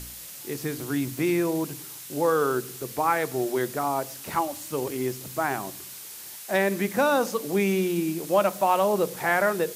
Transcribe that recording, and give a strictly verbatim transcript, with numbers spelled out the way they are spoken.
It's his revealed word, the Bible, where God's counsel is found. And because we want to follow the pattern that